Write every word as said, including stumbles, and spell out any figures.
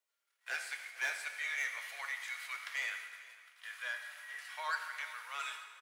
That's the, that's the beauty of a forty-two foot pin, is that it's hard for him to run it.